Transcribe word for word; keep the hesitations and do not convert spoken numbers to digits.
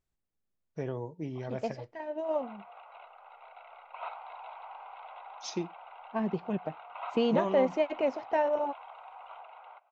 pero y a Oye, veces eso ha estado... sí, Ah, disculpa. Sí, no, no, te no, decía que eso ha estado...